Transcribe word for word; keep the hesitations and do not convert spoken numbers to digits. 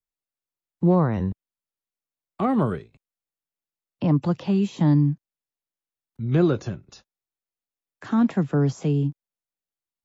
Warren. Armory. Implication. Militant. Controversy.